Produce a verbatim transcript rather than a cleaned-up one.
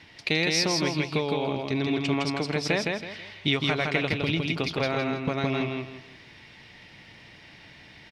que eso México tiene mucho más que ofrecer y ojalá que los políticos puedan, puedan